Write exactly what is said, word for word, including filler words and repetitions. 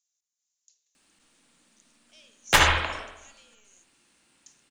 Эй,